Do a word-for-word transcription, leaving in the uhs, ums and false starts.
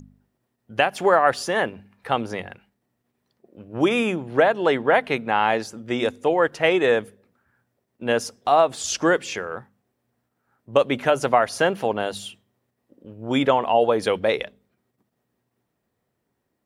that's where our sin comes in. We readily recognize the authoritativeness of Scripture, but because of our sinfulness, we don't always obey it.